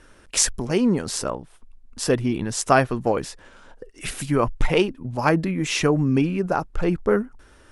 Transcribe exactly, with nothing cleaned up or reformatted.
"Explain yourself," said he in a stifled voice. "If you are paid, why do you show me that paper?"